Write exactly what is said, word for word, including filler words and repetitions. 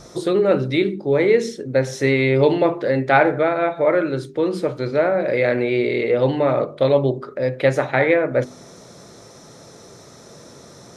وصلنا لديل كويس، بس هم انت عارف بقى حوار السبونسر ده، يعني هم طلبوا ك- كذا حاجة بس